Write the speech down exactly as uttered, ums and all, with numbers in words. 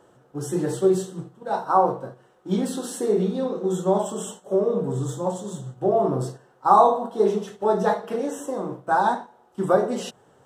ou seja, a sua estrutura alta. Isso seriam os nossos combos, os nossos bônus, algo que a gente pode acrescentar que vai deixar